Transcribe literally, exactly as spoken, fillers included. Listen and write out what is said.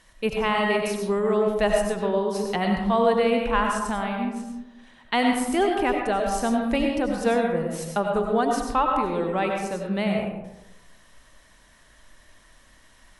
It had its rural festivals and holiday pastimes, and still kept up some faint observance of the once popular rites of May.